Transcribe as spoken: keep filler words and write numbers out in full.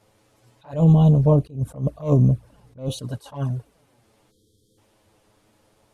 I don't mind working from home most of the time.